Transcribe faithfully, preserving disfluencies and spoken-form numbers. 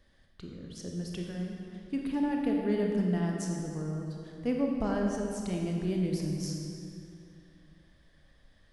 Dear, said Mister Gray, you cannot get rid of the gnats in the world. They will buzz and sting and be a nuisance.